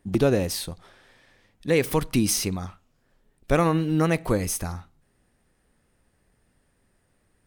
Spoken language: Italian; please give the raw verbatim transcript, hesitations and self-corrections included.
Subito adesso. Lei è fortissima, però non, non è questa.